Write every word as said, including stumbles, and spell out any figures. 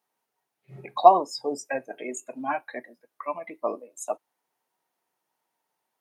A clause whose agent is the market is a grammatical subject.